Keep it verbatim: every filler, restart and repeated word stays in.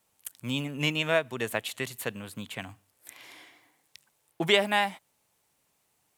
Ninive bude za čtyřicet dnů zničeno. Uběhne